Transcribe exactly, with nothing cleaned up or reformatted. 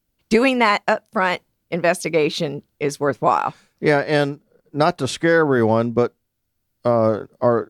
doing that upfront investigation is worthwhile. Yeah, and not to scare everyone, but uh, our